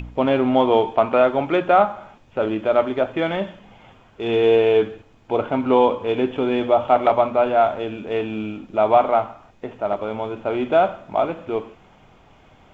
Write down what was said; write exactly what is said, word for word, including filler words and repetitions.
poner un modo pantalla completa, deshabilitar aplicaciones. Eh, por ejemplo, el hecho de bajar la pantalla, el, el, la barra esta la podemos deshabilitar, ¿vale? Esto